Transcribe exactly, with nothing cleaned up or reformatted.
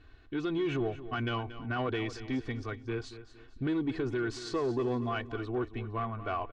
It was unusual, I know, nowadays to do things like this, mainly because there is so little in life that is worth being violent about.